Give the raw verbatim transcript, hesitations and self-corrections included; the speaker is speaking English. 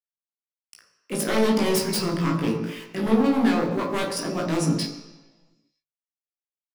It's early days for Tom Poppy, and we want to know what works and what doesn't.